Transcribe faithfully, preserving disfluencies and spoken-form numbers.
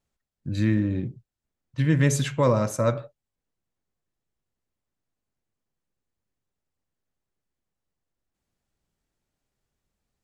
de, de vivência escolar, sabe?